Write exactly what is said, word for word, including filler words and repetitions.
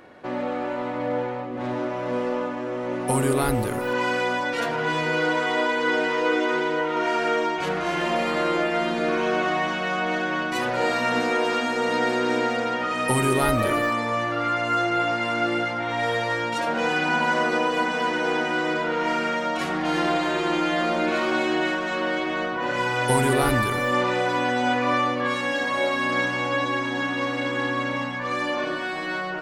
Audiolander. Audiolander. Audiolander.